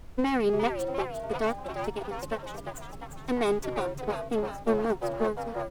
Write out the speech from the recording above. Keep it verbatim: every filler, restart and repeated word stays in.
Mary next asked the doctor to get instructions, and then to bend to things were most brutal.